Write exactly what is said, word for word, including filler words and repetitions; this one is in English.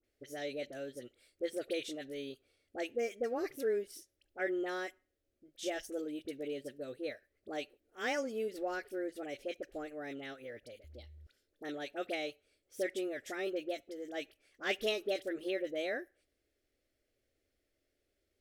This is how you get those, and this location of the... Like, the, the walkthroughs are not just little YouTube videos of go here. Like, I'll use walkthroughs when I've hit the point where I'm now irritated, yeah. I'm like, okay, searching or trying to get to the... Like, I can't get from here to there.